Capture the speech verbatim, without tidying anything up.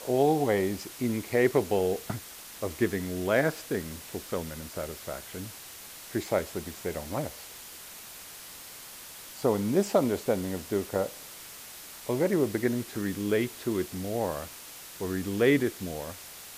always incapable of giving lasting fulfillment and satisfaction, precisely because they don't last. So in this understanding of dukkha, already we're beginning to relate to it more, or relate it more,